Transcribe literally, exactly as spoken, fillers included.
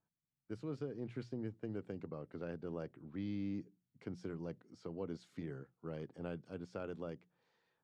This was an interesting thing to think about because I had to like reconsider like, so what is fear, right? And I, I decided like,